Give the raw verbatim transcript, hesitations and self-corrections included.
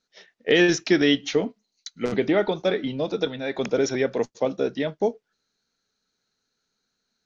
Es que de hecho, lo que te iba a contar y no te terminé de contar ese día por falta de tiempo,